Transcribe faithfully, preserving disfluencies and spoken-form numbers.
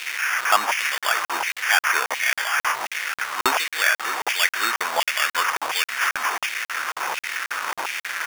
comes from the light losing capsule analyze. Losing web is like losing one of our most important senses.